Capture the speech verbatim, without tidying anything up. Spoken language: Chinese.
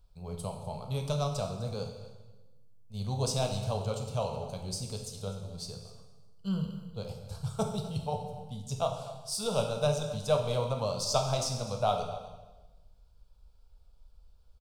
行为状况啊。因为刚刚讲的那个，你如果现在离开，我就要去跳楼，感觉是一个极端的路线嘛。嗯，对，有比较失衡的，但是比较没有那么伤害性那么大的